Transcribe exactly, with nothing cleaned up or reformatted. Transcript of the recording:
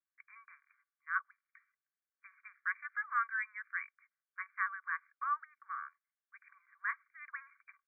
within days, not weeks. They stay fresher for longer in your fridge. My salad lasts all week long, which means less food waste and